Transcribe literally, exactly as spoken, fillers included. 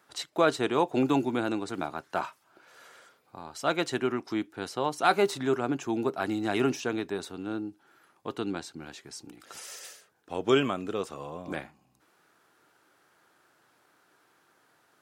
치과 재료 공동 구매하는 것을 막았다. 어, 싸게 재료를 구입해서 싸게 진료를 하면 좋은 것 아니냐 이런 주장에 대해서는 어떤 말씀을 하시겠습니까? 법을 만들어서 네.